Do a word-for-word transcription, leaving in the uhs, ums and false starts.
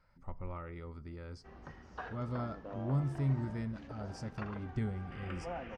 popularity over the years. However, one thing within uh, the sector what you're doing is